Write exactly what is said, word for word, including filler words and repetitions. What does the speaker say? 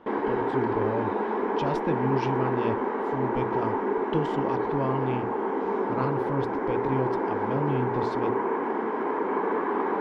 pod súbohom. Časté využívanie fullbacka, to sú aktuálni run first Patriots a veľmi im to svet